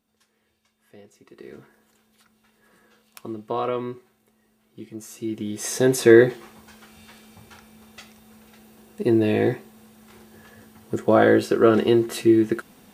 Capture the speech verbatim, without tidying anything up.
fancy to do. On the bottom, you can see the sensor in there with wires that run into the